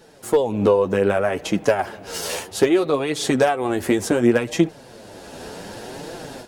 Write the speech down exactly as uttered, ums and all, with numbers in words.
fondo della laicità. Se io dovessi dare una definizione di laicità,